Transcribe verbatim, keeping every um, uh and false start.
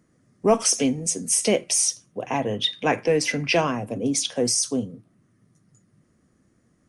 Rock spins and steps were added like those from jive and East Coast swing.